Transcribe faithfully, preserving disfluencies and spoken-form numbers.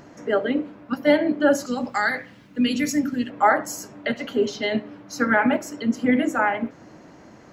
building. Within the School of Art, the majors include arts, education, ceramics, interior design,